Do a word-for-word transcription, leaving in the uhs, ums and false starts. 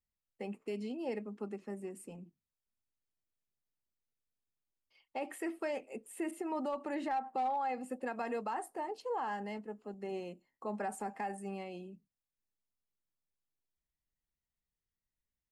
Tem que ter dinheiro para poder fazer assim. É que você foi, que você se mudou para o Japão, aí você trabalhou bastante lá, né, para poder comprar sua casinha aí.